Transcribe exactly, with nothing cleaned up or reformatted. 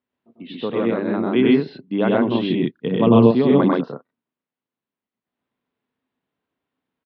Historiaren analiz, diagnosi, ebaluazio emaitza.